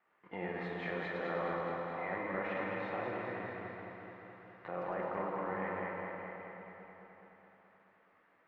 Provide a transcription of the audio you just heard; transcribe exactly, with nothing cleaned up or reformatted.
is just a hand brushing the sight. The light go gray.